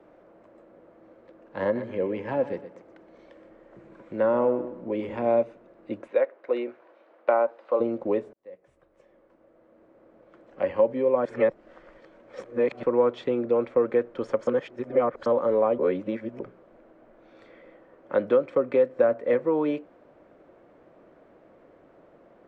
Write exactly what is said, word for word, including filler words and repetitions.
And here we have it. Now we have exactly path filling with text. I hope you like it. Thank you for watching. Don't forget to subscribe to the channel and like the video. And don't forget that every week